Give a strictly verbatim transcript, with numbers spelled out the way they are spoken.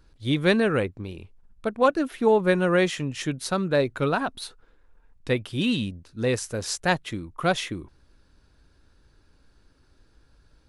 Ye venerate me, but what if your veneration should some day collapse? Take heed lest a statue crush you.